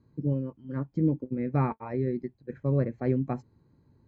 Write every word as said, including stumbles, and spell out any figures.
Tipo un un attimo come va? Io gli ho detto: "Per favore fai un passo"